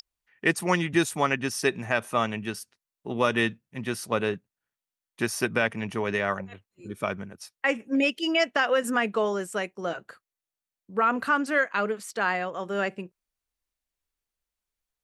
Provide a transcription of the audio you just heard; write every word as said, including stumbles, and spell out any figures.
It's when you just wanna just sit and have fun and just let it and just let it just sit back and enjoy the hour and thirty-five minutes. I making it that was my goal is like, look, rom-coms are out of style, although I think